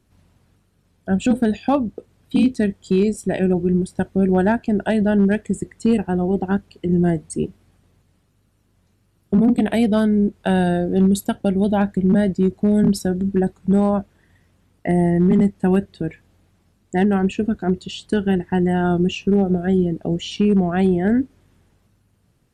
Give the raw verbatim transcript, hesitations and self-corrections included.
بنشوف الحب في تركيز لإله بالمستقبل، ولكن أيضا مركز كتير على وضعك المادي. وممكن أيضا بالمستقبل وضعك المادي يكون مسبب لك نوع من التوتر، لأنه عم شوفك عم تشتغل على مشروع معين أو شي معين